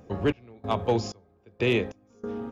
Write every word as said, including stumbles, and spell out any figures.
original Alboso, the deities,